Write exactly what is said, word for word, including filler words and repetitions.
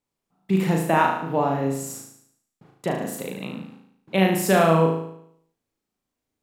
because that was devastating. And so